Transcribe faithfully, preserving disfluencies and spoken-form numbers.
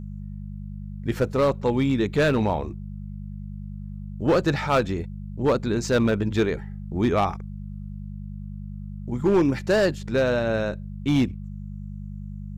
لفترات طويلة كانوا معهم. وقت الحاجة وقت الإنسان ما بنجرح ويقع ويكون محتاج لإيد